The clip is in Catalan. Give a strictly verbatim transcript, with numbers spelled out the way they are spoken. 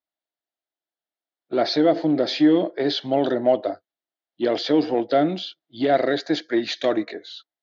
La seva fundació és molt remota i als seus voltants hi ha restes prehistòriques.